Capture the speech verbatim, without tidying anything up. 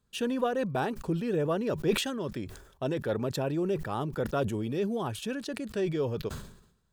શનિવારે બેંક ખુલ્લી રહેવાની અપેક્ષા નહોતી અને કર્મચારીઓને કામ કરતા જોઈને હું આશ્ચર્યચકિત થઈ ગયો હતો.